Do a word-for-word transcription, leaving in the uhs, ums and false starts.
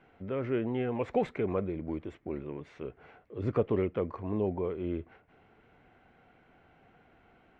Даже не московская модель будет использоваться, за которой так много и